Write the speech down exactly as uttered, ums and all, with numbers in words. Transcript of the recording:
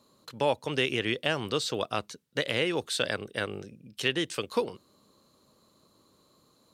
Bakom det är det ju ändå så att det är ju också en, en kreditfunktion.